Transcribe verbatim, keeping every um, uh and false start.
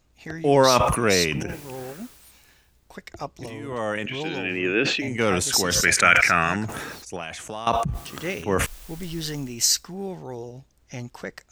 Here you or upgrade. Quick upload. If you are interested in any of this, you can go to squarespace dot com slash flop. Today, or we'll be using the school roll and quick